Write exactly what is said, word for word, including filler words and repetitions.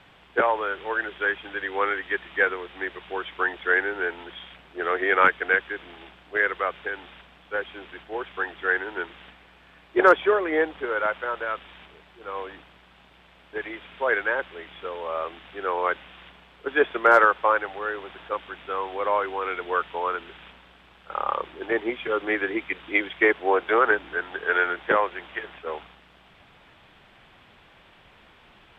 tell the organization that he wanted to get together with me before spring training, and, you know, he and I connected, and we had about ten sessions before spring training, and, you know, shortly into it, I found out, you know, that he's quite an athlete, so, um, you know, I, it was just a matter of finding where he was the comfort zone, what all he wanted to work on, and um, and then he showed me that he could, he was capable of doing it, and, and an intelligent kid, so.